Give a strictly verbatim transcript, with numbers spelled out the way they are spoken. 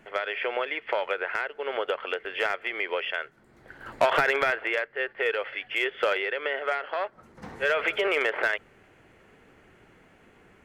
کشور شمالی فاقد هر گونه مداخلات جوی می باشند. آخرین وضعیت ترافیکی سایر محورها، ترافیک نیمه سنگ